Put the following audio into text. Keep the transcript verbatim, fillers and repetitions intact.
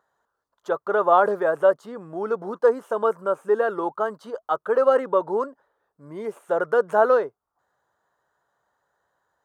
चक्रवाढ व्याजाची मूलभूतही समज नसलेल्या लोकांची आकडेवारी बघून मी सर्दच झालोय.